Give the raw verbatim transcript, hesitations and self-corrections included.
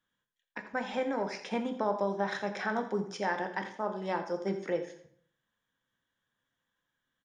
Ac mae hyn oll cyn i bobl ddechrau canolbwyntio ar yr etholiad o ddifrif.